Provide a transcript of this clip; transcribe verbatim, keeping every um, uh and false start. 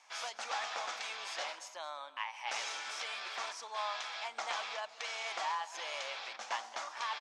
But you are confused and stunned. I haven't seen you for so long, and now you're bitter as if it had no heart.